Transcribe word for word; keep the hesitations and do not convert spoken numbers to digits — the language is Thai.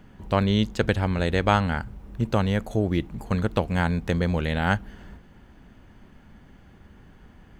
ตอนนี้จะไปทำอะไรได้บ้างอ่ะนี่ตอนนี้โควิดคนก็ตกงานเต็มไปหมดเลยนะ